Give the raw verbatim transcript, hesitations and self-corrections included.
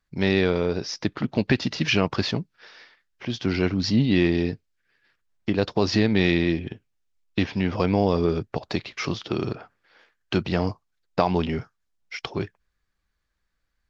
mais euh, c'était plus compétitif, j'ai l'impression, plus de jalousie et, et la troisième est, est venue vraiment euh, porter quelque chose de, de bien, d'harmonieux, je trouvais.